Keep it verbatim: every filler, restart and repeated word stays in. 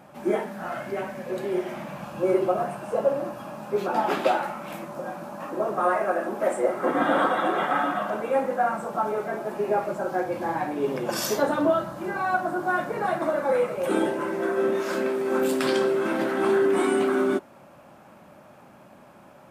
Ya, yang lebih mirip banget siapa nih? Bima, Bima. Cuma kepalanya rada kempes ya. Mendingan kita langsung panggilkan ketiga peserta kita hari ini. Kita sambut ya peserta kita pada kali ini.